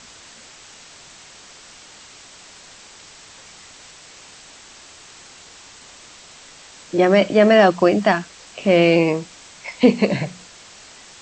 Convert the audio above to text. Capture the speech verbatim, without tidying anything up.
Ya me, ya me he dado cuenta que